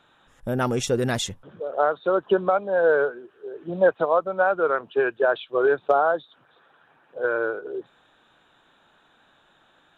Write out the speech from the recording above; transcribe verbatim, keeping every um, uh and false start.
نمایش داده نشه. عرض شد که من این اعتقاد رو ندارم که جشنواره فجر